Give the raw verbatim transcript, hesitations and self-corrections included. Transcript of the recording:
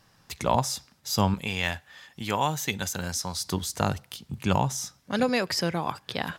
glas som är, jag ser nästan en sån stor stark glas. Men de är också raka.